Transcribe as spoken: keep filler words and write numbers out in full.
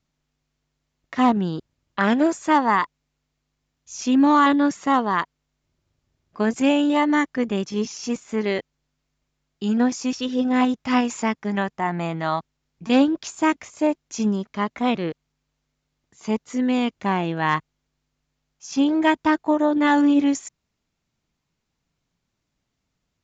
神、あの沢。下あの沢。御前山区で実施する。イノシシ被害対策のための電気柵設置にかかる。説明会は、新型コロナウイルス